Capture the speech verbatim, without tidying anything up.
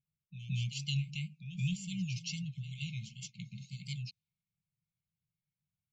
No obstante, no fueron los chinos boleros los que prefirieron